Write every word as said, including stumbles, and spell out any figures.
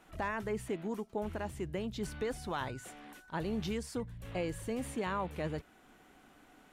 e seguro contra acidentes pessoais. Além disso, é essencial que as